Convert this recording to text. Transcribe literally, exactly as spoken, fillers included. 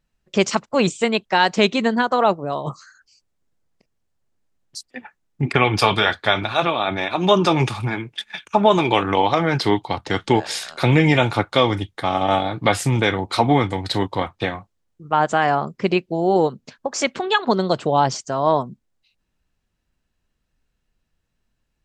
이렇게 잡고 있으니까 되기는 하더라고요. 그럼 저도 약간 하루 안에 한 번 정도는 타보는 걸로 하면 좋을 것 같아요. 또 강릉이랑 가까우니까 말씀대로 가보면 너무 좋을 것 같아요. 맞아요. 그리고 혹시 풍경 보는 거 좋아하시죠?